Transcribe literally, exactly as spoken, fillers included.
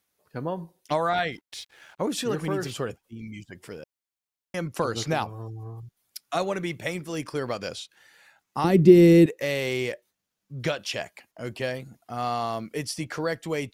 Come on. All right. I always feel You're like we first. need some sort of theme music for this. I am first. Now, I want to be painfully clear about this. I did a gut check. Okay. Um, it's the correct way